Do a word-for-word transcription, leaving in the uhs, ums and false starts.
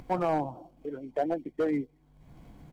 uno de los intendentes que hoy